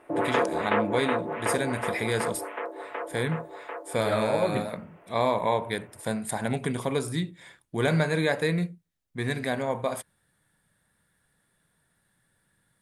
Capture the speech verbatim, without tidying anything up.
لوكيشن على الموبايل رساله انك في الحجاز اصلا، فاهم؟ ف يا راجل. اه اه بجد. ف- فاحنا ممكن نخلص دي، ولما نرجع تاني بنرجع نقعد بقى